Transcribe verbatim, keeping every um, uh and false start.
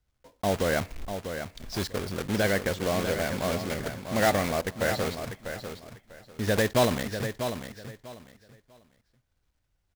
autoja, autoja. Sisko oli silleen, että mitä kaikkea sulla on siellä, ja mä olin silleen, että makaronilaatikko ja se oli. Niin sä teit valmiiksi.